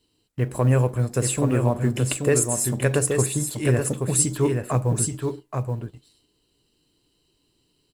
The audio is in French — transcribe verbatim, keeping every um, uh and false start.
Les premières représentations devant un public test sont catastrophiques et la font aussitôt abandonner.